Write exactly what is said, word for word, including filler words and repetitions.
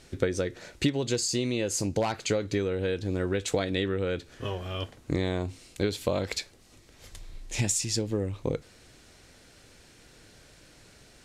But he's like, people just see me as some black drug dealer hid in their rich white neighborhood. Oh, wow. Yeah, it was fucked. Yeah, sees over what?